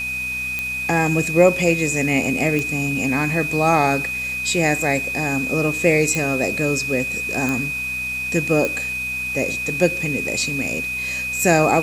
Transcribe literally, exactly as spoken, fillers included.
um, with real pages in it and everything. And on her blog, she has like um, a little fairy tale that goes with um, the book, that the book pendant that she made. So I